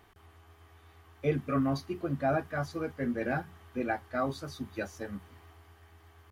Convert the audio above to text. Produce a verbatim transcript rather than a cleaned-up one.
El pronóstico en cada caso dependerá de la causa subyacente.